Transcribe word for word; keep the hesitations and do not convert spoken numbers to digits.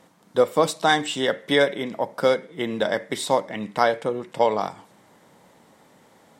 The first time she appeared in occurred in the episode entitled Tola.